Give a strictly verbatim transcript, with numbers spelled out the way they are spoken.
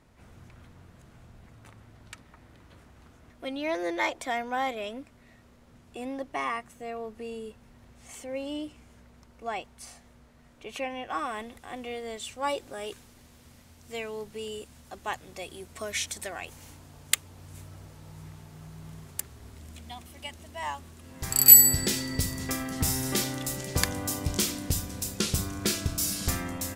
When you're in the nighttime riding, in the back there will be three lights. To turn it on, under this right light, there will be a button that you push to the right. And don't forget the bell.